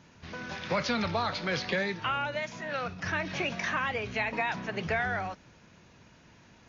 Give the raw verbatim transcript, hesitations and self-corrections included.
What's in the box, Miss Cade? Oh, this little country cottage I got for the girls.